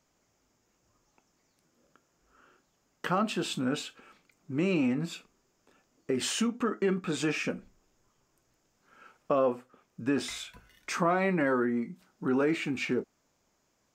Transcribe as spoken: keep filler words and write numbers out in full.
Consciousness means a superimposition of this trinary relationship